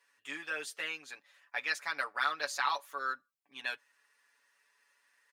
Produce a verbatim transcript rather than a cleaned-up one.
do those things and I guess kind of round us out for, you know,